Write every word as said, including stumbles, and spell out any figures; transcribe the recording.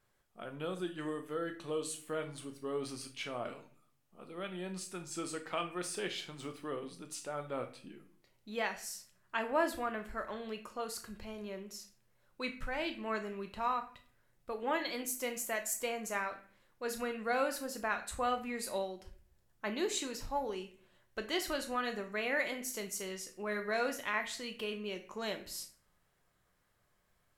I know that you were very close friends with Rose as a child. Are there any instances or conversations with Rose that stand out to you? Yes, I was one of her only close companions. We prayed more than we talked, but one instance that stands out was when Rose was about twelve years old. I knew she was holy, but this was one of the rare instances where Rose actually gave me a glimpse